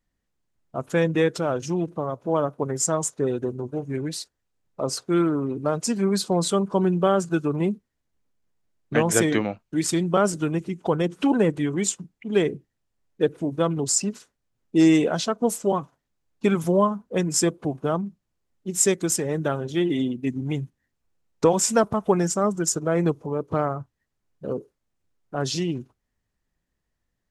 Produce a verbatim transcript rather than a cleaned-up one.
afin d'être à jour par rapport à la connaissance des, des nouveaux virus. Parce que l'antivirus fonctionne comme une base de données. Donc, c'est, Exactement. oui, c'est une base de données qui connaît tous les virus, tous les, les programmes nocifs. Et à chaque fois qu'il voit un de ces programmes, il sait que c'est un danger et il l'élimine. Donc, s'il n'a pas connaissance de cela, il ne pourrait pas euh, agir.